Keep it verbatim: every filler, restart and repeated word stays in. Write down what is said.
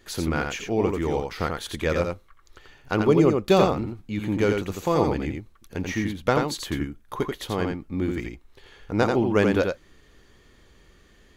and match all of your tracks together. And when you're done, you can go to the File menu and choose Bounce to QuickTime Movie. And that will render